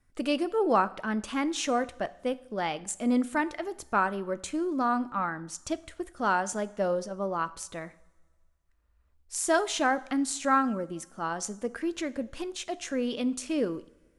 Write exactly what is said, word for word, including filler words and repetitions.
The Gegebu walked on ten short but thick legs, and in front of its body were two long arms tipped with claws like those of a lobster. So sharp and strong were these claws that the creature could pinch a tree in two,